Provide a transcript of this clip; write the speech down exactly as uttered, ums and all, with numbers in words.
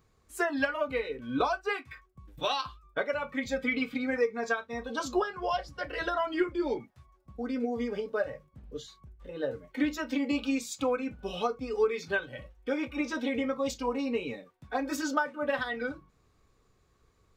से लड़ोगे। लॉजिक, वाह। अगर आप क्रीचर थ्री डी फ्री में देखना चाहते हैं तो just go and watch the trailer on YouTube. पूरी मूवी वहीं पर है उस ट्रेलर में। क्रीचर थ्री डी की स्टोरी बहुत ही ओरिजिनल है क्योंकि क्रीचर थ्री डी में कोई स्टोरी ही नहीं है। And this is my Twitter handle